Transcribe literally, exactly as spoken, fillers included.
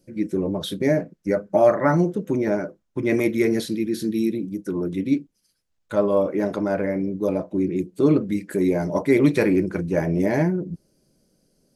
gitu loh. Maksudnya tiap orang tuh punya punya medianya sendiri-sendiri gitu loh. Jadi kalau yang kemarin gue lakuin itu lebih ke yang oke, lu cariin kerjaannya,